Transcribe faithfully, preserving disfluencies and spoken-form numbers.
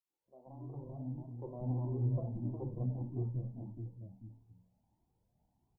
La gran